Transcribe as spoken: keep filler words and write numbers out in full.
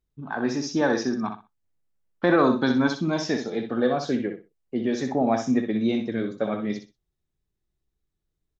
A veces sí, a veces no. Pero pues no es, no es eso, el problema soy yo, que yo soy como más independiente, me gusta más mi...